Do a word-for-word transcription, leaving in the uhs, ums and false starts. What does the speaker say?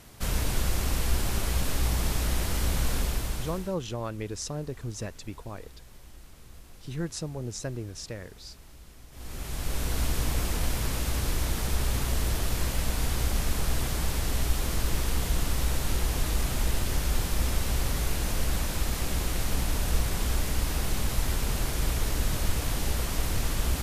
Jean Valjean made a sign to Cosette to be quiet. He heard someone ascending the stairs.